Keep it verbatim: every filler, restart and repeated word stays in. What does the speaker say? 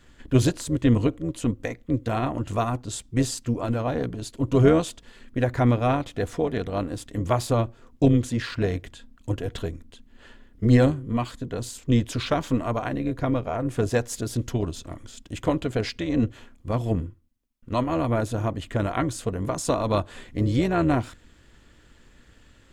Du sitzt mit dem Rücken zum Becken da und wartest, bis du an der Reihe bist. Und du hörst, wie der Kamerad, der vor dir dran ist, im Wasser um sich schlägt und ertrinkt. Mir machte das nie zu schaffen, aber einige Kameraden versetzte es in Todesangst. Ich konnte verstehen, warum. Normalerweise habe ich keine Angst vor dem Wasser, aber in jener Nacht